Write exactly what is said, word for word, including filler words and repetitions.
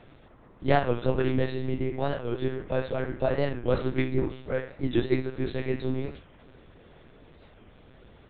Yeah, somebody messaged me the one, I was going to reply, so I replied in. What's the big deal, right? It just takes a few seconds to me.